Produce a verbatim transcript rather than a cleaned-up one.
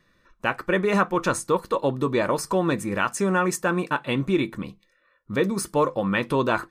Tak prebieha počas tohto obdobia rozkol medzi racionalistami a empirikmi. Vedú spor o metódach